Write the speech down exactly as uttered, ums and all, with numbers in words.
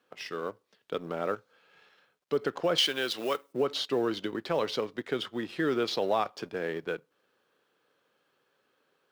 Sure, doesn't matter. But the question is, what, what stories do we tell ourselves? Because we hear this a lot today, that